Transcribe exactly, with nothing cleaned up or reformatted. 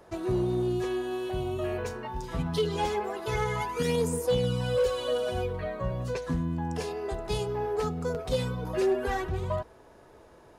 Y le voy a decir que no tengo con quién jugar.